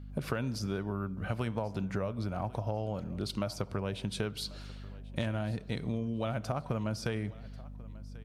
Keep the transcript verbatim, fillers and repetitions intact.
had friends that were heavily involved in drugs and alcohol and just messed up relationships. And I, it, when I talk with them, I say,